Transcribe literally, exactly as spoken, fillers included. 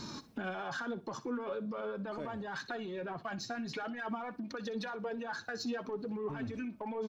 خلک په خپل دغه باندې اخته د افغانستان اسلامي امارت په جنجال باندې اخته سي یا په مهاجرین په موضوع